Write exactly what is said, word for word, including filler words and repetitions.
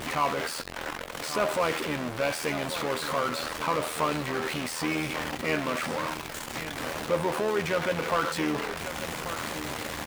topics. Stuff like investing in sports cards, how to fund your P C, and much more. But before we jump into part two,